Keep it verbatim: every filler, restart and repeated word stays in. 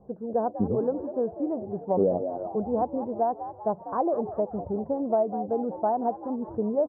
zu tun gehabt, die Olympische Spiele geschwommen. Ja. Und die hat mir gesagt, dass alle ins Becken pinkeln, weil du, wenn du zweieinhalb Stunden trainierst,